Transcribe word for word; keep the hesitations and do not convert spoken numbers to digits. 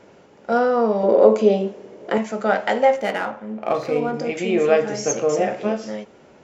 Oh, okay. I forgot. I left that out. So Okay, one, two, maybe three, you four, like to five, circle six, seven, that eight, first. nine.